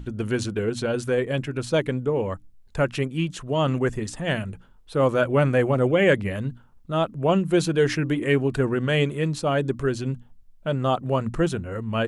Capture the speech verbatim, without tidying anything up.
the visitors as they entered a second door, touching each one with his hand, so that when they went away again, not one visitor should be able to remain inside the prison, and not one prisoner might